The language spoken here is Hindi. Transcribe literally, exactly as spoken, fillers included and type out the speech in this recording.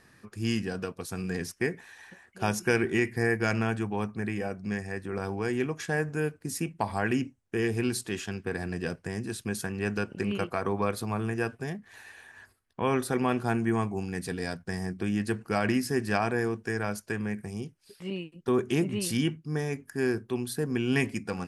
ही ज्यादा पसंद है इसके। खासकर एक है गाना जो बहुत मेरी याद में है जुड़ा हुआ है। ये लोग शायद किसी पहाड़ी पे, हिल स्टेशन पे रहने जाते हैं, जिसमें संजय दत्त इनका जी कारोबार संभालने जाते हैं और सलमान खान भी वहां घूमने चले जाते हैं। तो ये जब गाड़ी से जा रहे होते हैं रास्ते में कहीं, जी तो एक जी जीप में एक तुमसे मिलने की तमन्ना